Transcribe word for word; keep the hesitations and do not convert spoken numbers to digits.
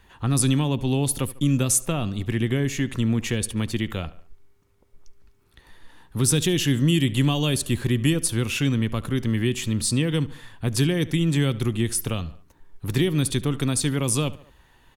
Она занимала полуостров Индостан и прилегающую к нему часть материка. Высочайший в мире Гималайский хребет с вершинами, покрытыми вечным снегом, отделяет Индию от других стран. В древности только на северо-западе